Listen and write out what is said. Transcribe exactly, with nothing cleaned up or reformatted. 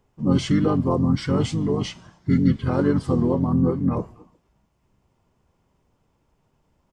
Neuseeland war man chancenlos, gegen Italien verlor man nur knapp.